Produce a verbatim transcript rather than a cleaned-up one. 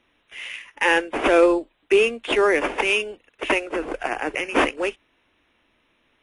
And so being curious, seeing things as, as anything, waking